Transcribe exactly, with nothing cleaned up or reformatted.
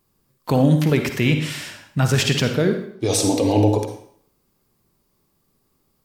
konflikty nás ešte čakajú? Ja som o tom hlboko